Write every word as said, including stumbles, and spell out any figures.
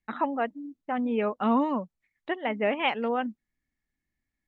Không có cho nhiều. Ồ, rất là giới hạn luôn.